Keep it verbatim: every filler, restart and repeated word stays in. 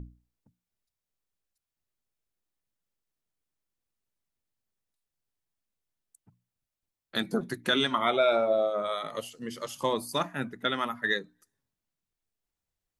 انت بتتكلم على أش... مش اشخاص، صح؟ انت بتتكلم على حاجات.